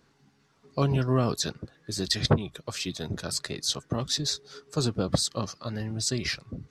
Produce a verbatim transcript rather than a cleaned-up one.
Onion routing is a technique of using cascades of proxies for the purpose of anonymization.